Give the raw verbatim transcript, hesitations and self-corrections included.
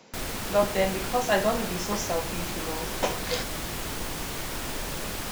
love them because I don't want to be so selfish you know